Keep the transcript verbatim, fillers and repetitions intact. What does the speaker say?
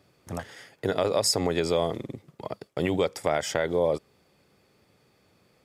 Én azt hiszem, hogy ez a, a nyugat válsága az